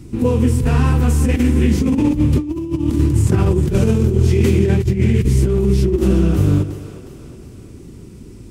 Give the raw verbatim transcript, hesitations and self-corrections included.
O povo estava sempre junto, saudando o dia de São João.